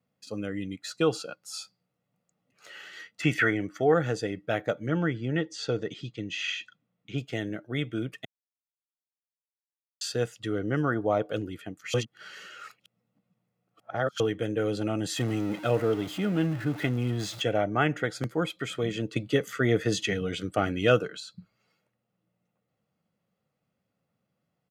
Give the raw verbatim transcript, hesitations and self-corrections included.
based on their unique skill sets. T three M four has a backup memory unit so that he can sh- he can reboot and Sith, do a memory wipe, and leave him for sleep. Actually, Bendo is an unassuming elderly human who can use Jedi mind tricks and force persuasion to get free of his jailers and find the others.